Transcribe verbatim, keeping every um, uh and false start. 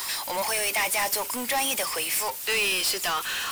我们会为大家做更专业的回复。对，是的，